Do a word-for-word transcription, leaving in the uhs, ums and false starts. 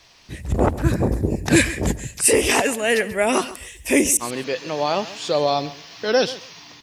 See you guys later, bro. Peace. Comedy bit in a while, so um, here it is.